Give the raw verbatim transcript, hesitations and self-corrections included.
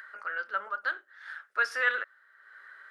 con los Longbottom, pues el